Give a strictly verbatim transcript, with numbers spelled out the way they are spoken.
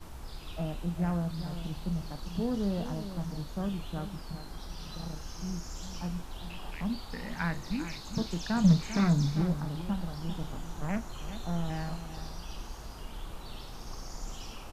Udziałem Krystyny Kacpury, Aleksandry Soli, Klaudii a dziś spotykamy się z Aleksandrą Józefowską.